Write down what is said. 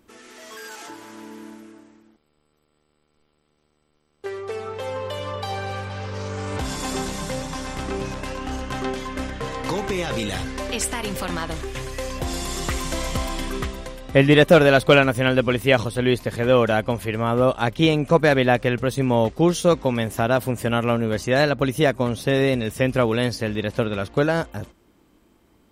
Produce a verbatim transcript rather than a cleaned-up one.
COPE Ávila. Estar informado. El director de la Escuela Nacional de Policía, José Luis Tejedor, ha confirmado aquí en COPE Ávila que el próximo curso comenzará a funcionar la Universidad de la Policía con sede en el Centro Abulense. El director de la escuela